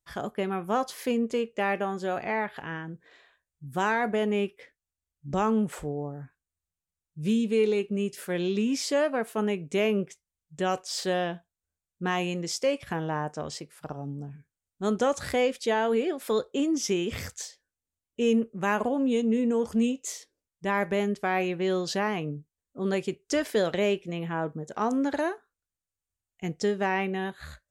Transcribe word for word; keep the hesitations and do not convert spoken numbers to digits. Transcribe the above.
Oké, okay, maar wat vind ik daar dan zo erg aan? Waar ben ik bang voor? Wie wil ik niet verliezen, waarvan ik denk dat ze mij in de steek gaan laten als ik verander? Want dat geeft jou heel veel inzicht in waarom je nu nog niet daar bent waar je wil zijn. Omdat je te veel rekening houdt met anderen en te weinig